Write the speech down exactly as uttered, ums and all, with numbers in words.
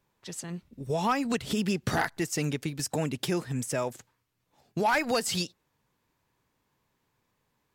Justin. Why would he be practicing if he was going to kill himself? Why was he...